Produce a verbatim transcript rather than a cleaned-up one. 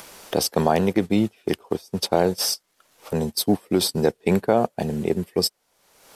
Das Gemeindegebiet wird größtenteils von den Zuflüssen der Pinka, einem Nebenfluss.